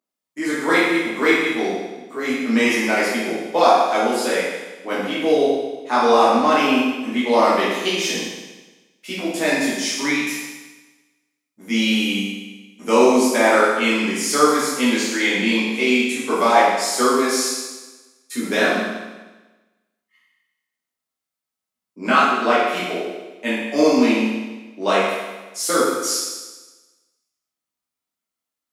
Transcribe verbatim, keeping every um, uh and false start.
These are great people, great people, great, amazing, nice people. But I will say, when people have a lot of money and people are on vacation, people tend to treat the those that are in the service industry and being paid to provide service to them not like people and only like servants.